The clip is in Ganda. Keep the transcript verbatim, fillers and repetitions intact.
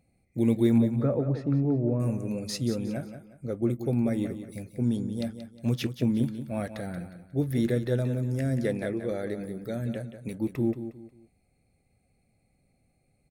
Guno gwe mugga ogusinga obuwanvu mu nsi yonna nga guliko mayiro enkumi nnya mu kikumi mu ataano. Guviira ddala mu nnyanja Nalubaale mu Uganda ne gutuuka